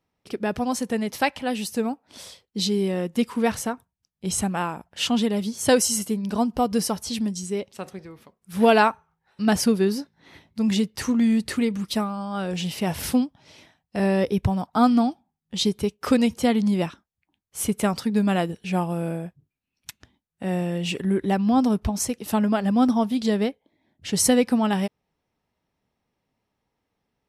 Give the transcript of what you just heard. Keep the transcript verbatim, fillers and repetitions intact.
Bah, pendant cette année de fac, là, justement, j'ai euh, découvert ça et ça m'a changé la vie. Ça aussi, c'était une grande porte de sortie. Je me disais... C'est un truc de ouf. Hein. Voilà, ma sauveuse. Donc, j'ai tout lu, tous les bouquins, euh, j'ai fait à fond. Euh, et pendant un an, j'étais connectée à l'univers. C'était un truc de malade. Genre, euh, euh, je, le, la moindre pensée, enfin, le, la moindre envie que j'avais, je savais comment la réaliser.